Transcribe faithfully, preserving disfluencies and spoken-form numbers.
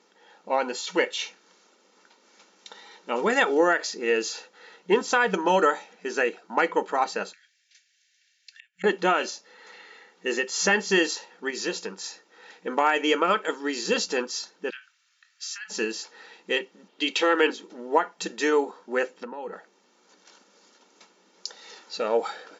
on the switch. Now the way that works is inside the motor is a microprocessor. What it does is it senses resistance, and by the amount of resistance that it senses, it determines what to do with the motor. So